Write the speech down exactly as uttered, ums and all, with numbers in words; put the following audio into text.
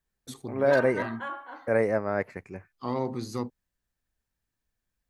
خد لا، بالك رايقة. يعني. رايقة معاك شكلها. اه بالظبط.